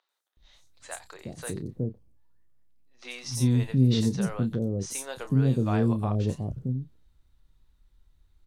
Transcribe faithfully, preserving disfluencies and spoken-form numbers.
Exactly. It's like, it's like these new innovations are like, seem like a really viable option. option.